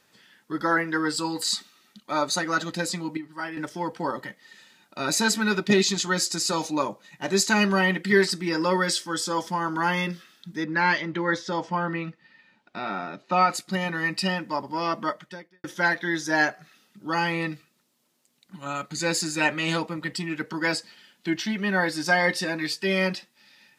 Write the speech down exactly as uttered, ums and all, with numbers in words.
regarding the results of psychological testing will be provided in a full report. Okay. Uh, assessment of the patient's risk to self-low. At this time, Ryan appears to be at low risk for self-harm. Ryan did not endorse self-harming uh, thoughts, plan, or intent, blah, blah, blah. But protective factors that Ryan uh, possesses that may help him continue to progress through treatment are his desire to understand